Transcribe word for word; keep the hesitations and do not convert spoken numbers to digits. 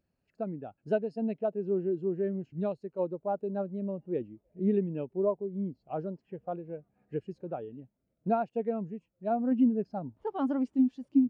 Kto mi da? Za te senne kwiaty złoży, złożyłem już wniosek o dopłatę, nawet nie mam odpowiedzi. Ile minęło? Pół roku i nic. A rząd się chwali, że, że wszystko daje, nie? No a z czego ja mam żyć? Ja mam rodzinę tak samo. Co pan zrobi z tymi wszystkimi